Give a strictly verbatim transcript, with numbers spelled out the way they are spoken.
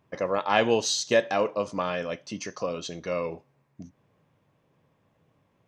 Like around, I will get out of my like teacher clothes and go